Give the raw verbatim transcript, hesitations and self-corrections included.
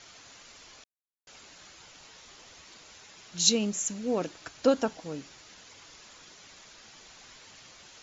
джеймс уорд кто такой